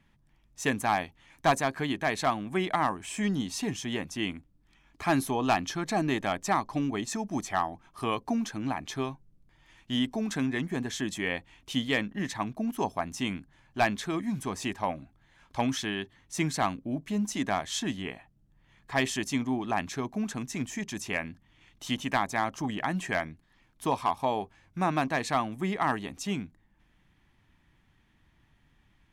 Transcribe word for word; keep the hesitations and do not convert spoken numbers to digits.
现在大家可以戴上 V R 虚拟现实眼镜，探索缆车站内的架空维修步桥和工程缆车，以工程人员的视觉体验日常工作环境、缆车运作系统，同时欣赏无边际的视野。开始进入缆车工程禁区之前，提提大家注意安全，坐好后慢慢戴上 V R 眼镜。